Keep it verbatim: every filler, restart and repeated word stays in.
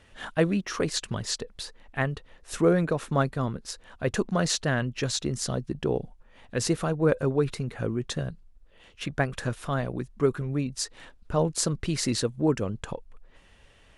I retraced my steps, and, throwing off my garments, I took my stand just inside the door, as if I were awaiting her return. She banked her fire with broken reeds, piled some pieces of wood on top.